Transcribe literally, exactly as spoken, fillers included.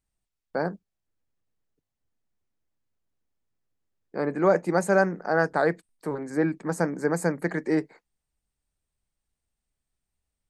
فاهم؟ يعني دلوقتي مثلا انا تعبت ونزلت مثلا، زي مثلا فكره ايه،